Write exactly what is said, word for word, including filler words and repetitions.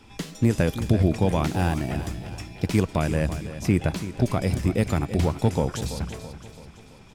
Niiltä, jotka puhuu kovaan ääneen ja kilpailee siitä, kuka ehtii ekana puhua kokouksessa.